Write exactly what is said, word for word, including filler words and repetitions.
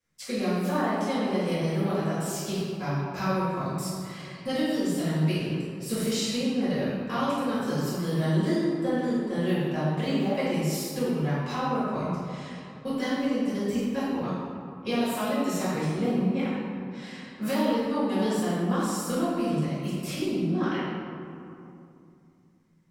skulle jag verkligen vilja ge dig rådet att skippa PowerPoints. När du visar en bild så försvinner du, alternativt så blir det en liten, liten ruta bredvid din stora PowerPoint. Och den vill inte vi titta på. I alla fall inte särskilt länge. Väldigt många visar massor av bilder i timmar.